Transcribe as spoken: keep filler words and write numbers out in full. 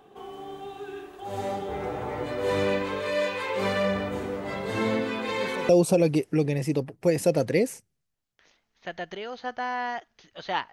Usa lo que, lo que necesito. Pues SATA tres. SATA tres o SATA... O sea,